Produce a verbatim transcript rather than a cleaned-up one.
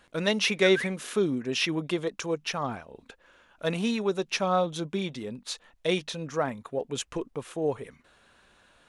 And then she gave him food as she would give it to a child. And he, with a child's obedience, ate and drank what was put before him.